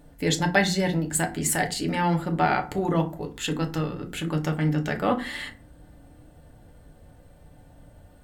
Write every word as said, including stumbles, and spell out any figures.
wiesz, na październik zapisać i miałam chyba pół roku przygotow- przygotowań do tego.